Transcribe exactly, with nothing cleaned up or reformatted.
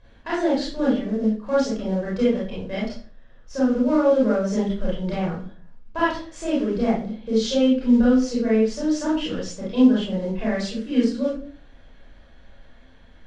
As I explained, the Corsican overdid the thing a bit, so the world arose and put him down. But, safely dead, his shade can boast a grave so sumptuous that Englishmen in Paris refused to look